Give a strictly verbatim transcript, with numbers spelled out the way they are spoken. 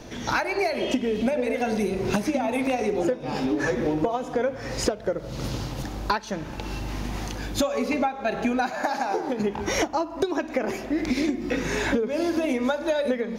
आ रही नहीं आ रही? ठीक है, नहीं मेरी गलती है, हंसी आ रही नहीं आ रही बोलो। पॉज करो, स्टार्ट करो, एक्शन। सो so, इसी बात पर क्यों ना अब तुम मत कर मेरी से हिम्मत नहीं।